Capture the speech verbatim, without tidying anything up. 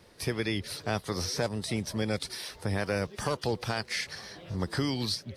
activity after the seventeenth minute. They had a purple patch. McCool's